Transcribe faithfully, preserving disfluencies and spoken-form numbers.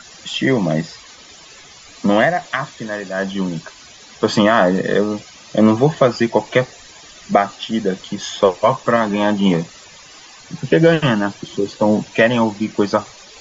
existiu, mas não era a finalidade única. Tipo assim, ah, eu, eu não vou fazer qualquer batida aqui só pra ganhar dinheiro. Porque ganha, né? As pessoas tão, querem ouvir coisa